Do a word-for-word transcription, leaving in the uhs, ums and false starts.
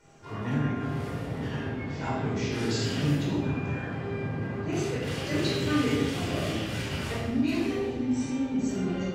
Cornelia, Falco sure is keen to him out there. Yes, but don't you find it funny that never even seen someone